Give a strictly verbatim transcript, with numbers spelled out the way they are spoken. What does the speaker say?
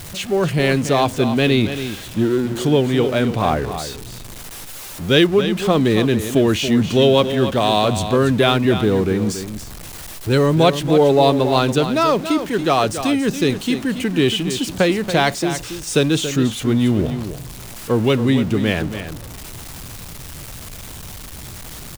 much more hands-off than many colonial empires. They wouldn't come in and force you, blow up your gods, burn down your buildings. They were much more along the lines of, no, keep your gods, do your thing, keep your traditions, just pay your taxes, send us troops when you want, or when we demand them.